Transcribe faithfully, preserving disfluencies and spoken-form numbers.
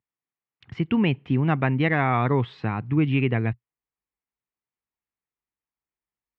Se tu metti una bandiera rossa a due giri dalla